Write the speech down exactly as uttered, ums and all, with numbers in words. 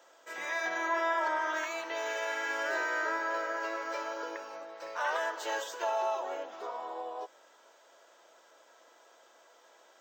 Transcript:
Just going home.